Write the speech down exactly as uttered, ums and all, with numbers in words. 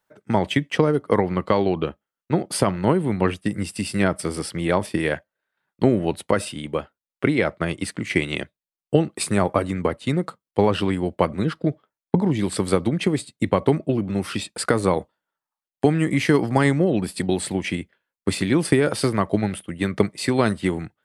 Молчит человек, ровно колода. Ну, со мной вы можете не стесняться, засмеялся я. Ну вот, спасибо. Приятное исключение. Он снял один ботинок, положил его под мышку, погрузился в задумчивость и потом, улыбнувшись, сказал: «Помню, еще в моей молодости был случай. Поселился я со знакомым студентом Силантьевым.